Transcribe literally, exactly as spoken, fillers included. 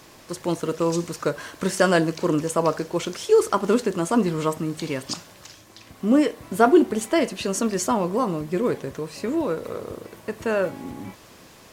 Спонсор этого выпуска – профессиональный корм для собак и кошек Хиллс, а потому что это на самом деле ужасно интересно. Мы забыли представить вообще на самом деле самого главного героя этого всего. Это